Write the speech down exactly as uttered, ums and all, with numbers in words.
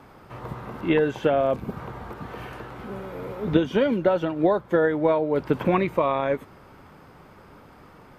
is uh, the zoom doesn't work very well with the twenty-five.